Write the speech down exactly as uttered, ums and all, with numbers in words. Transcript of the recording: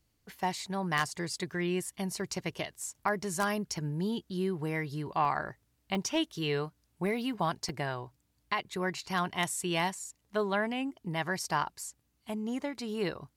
Professional master's degrees and certificates are designed to meet you where you are and take you where you want to go. At Georgetown S C S, the learning never stops, and neither do you.